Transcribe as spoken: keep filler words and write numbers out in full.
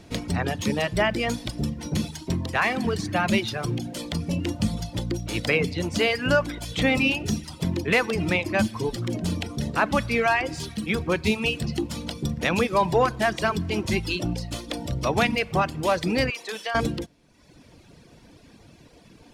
and a Trinidadian dying with starvation. The Bajan said, look, Trini, let we make a cook. I put the rice, you put the meat, then we gon' both have something to eat. But when the pot was nearly too done,